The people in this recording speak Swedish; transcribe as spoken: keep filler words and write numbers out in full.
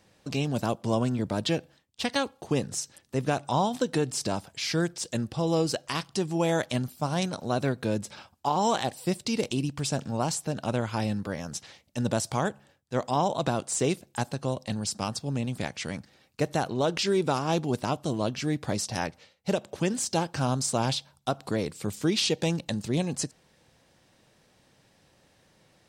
game without blowing your budget? Check out Quince. They've got all the good stuff, shirts and polos, activewear and fine leather goods, all at fifty to eighty percent less than other high-end brands. And the best part? They're all about safe, ethical and responsible manufacturing. Get that luxury vibe without the luxury price tag. Hit up quince.com slash upgrade for free shipping and three sixty.